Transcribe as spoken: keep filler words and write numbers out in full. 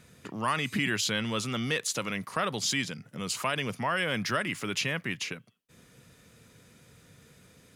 Ronnie Peterson was in the midst of an incredible season and was fighting with Mario Andretti for the championship.